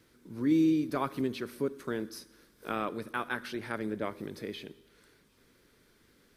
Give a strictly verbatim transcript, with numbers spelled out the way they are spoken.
re-document your footprint uh, without actually having the documentation.